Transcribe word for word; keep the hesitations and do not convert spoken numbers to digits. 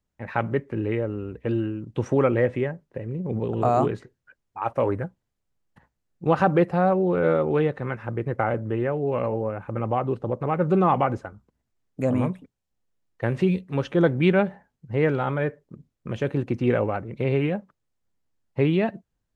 يعني حبيت اللي هي ال- الطفولة اللي هي فيها، فاهمني، اه. والعفوي ده. وحبيتها و- وهي كمان حبيتني، اتعقدت بيا و- وحبينا بعض وارتبطنا بعض، فضلنا مع بعض سنة. جميل. تمام. كان في مشكلة كبيرة هي اللي عملت مشاكل كتير أوي بعدين. ايه هي؟ هي